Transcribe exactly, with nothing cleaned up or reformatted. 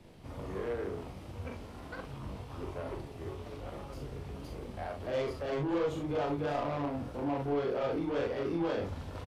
Hey, hey, who else we got? We got um, for my boy uh, E-Way. Hey, E-Way.